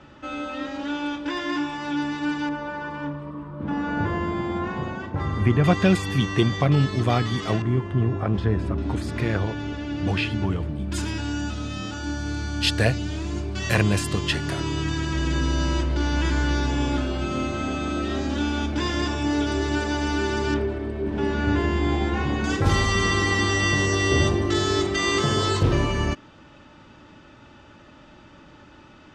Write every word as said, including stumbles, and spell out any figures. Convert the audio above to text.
Vydavatelství Tympanum uvádí audioknihu Andřeje Sapkovského Boží bojovníci. Čte Ernesto Čeka.